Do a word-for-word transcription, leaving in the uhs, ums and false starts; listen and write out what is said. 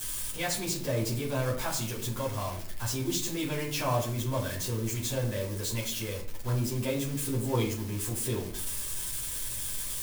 He asked me today to give her a passage up to Godhavn, as he wished to leave her in charge of his mother until his return there with us next year, when his engagement for the voyage would be fulfilled.